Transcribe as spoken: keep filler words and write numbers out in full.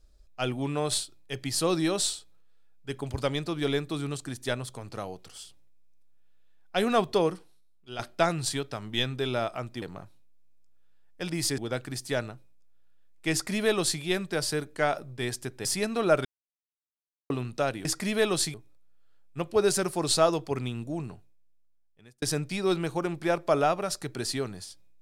algunos episodios de comportamientos violentos de unos cristianos contra otros. Hay un autor, Lactancio, también de la Antigüedad. Él dice, Antigüedad cristiana, que escribe lo siguiente acerca de este tema. Siendo la religión voluntaria, escribe lo siguiente, no puede ser forzado por ninguno. En este sentido, es mejor emplear palabras que presiones.